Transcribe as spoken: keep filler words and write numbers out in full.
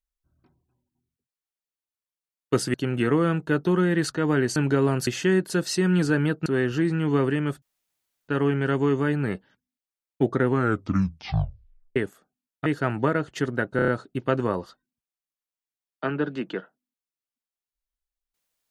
Посвятим героям, которые рисковали своим голландцем, защищается всем незаметно своей жизнью во время Второй мировой войны, укрывая в своих амбарах, чердаках и подвалах. Андердикер.